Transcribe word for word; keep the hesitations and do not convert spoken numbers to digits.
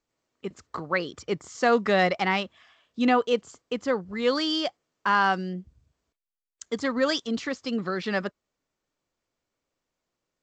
it's great. It's so good. And I, you know, it's it's a really um it's a really interesting version of a